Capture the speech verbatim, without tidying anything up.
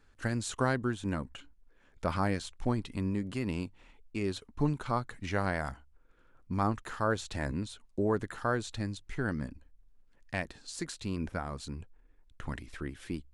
Transcriber's note: the highest point in New Guinea is Puncak Jaya, Mount Carstens, or the Carstens Pyramid, at sixteen thousand twenty-three feet.